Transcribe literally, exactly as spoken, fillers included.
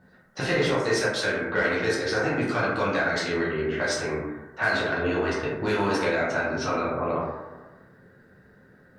To finish off this episode of Growing Your Business, I think we've kind of gone down actually a really interesting tangent, and we always get, we always go down tangents on our, on our